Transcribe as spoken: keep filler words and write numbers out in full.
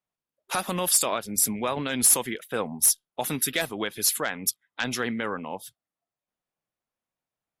Papanov starred in some well-known Soviet films, often together with his friend Andrei Mironov.